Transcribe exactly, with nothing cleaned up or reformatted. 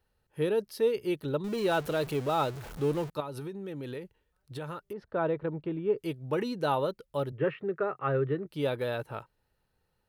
हेरत से एक लंबी यात्रा के बाद दोनों काज़विन में मिले, जहाँ इस कार्यक्रम के लिए एक बड़ी दावत और जश्न का आयोजन किया गया था।